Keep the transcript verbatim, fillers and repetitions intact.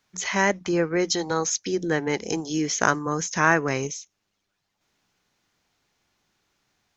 had the original speed limit in use on most highways.